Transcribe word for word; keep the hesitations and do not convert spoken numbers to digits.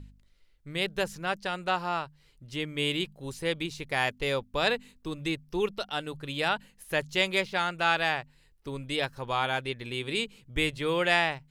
में दस्सना चांह्‌दा हा जे मेरी कुसै बी शिकायतै उप्पर तुं'दी तुर्त अनुक्रिया सच्चें गै शानदार ऐ। तुं'दी अखबारा दी डलीवरी बेजोड़ ऐ।